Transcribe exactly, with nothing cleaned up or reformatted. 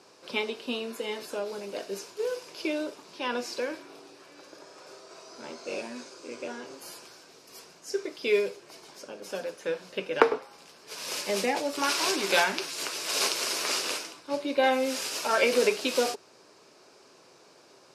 candy canes in, so I went and got this real cute canister right there, you guys. Super cute. So I decided to pick it up. And that was my haul, you guys. Hope you guys are able to keep up